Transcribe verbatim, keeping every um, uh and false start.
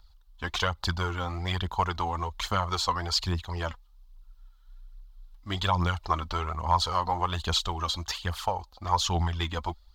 Jag kröp till dörren ner i korridoren och kvävdes av mina skrik om hjälp. Min granne öppnade dörren och hans ögon var lika stora som tefat när han såg mig ligga på